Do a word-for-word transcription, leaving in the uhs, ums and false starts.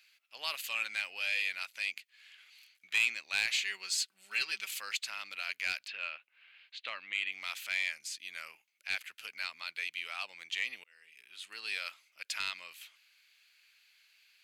a lot of fun in that way. And I think being that last year was really the first time that I got to start meeting my fans, you know, after putting out my debut album in January, it was really a, a time of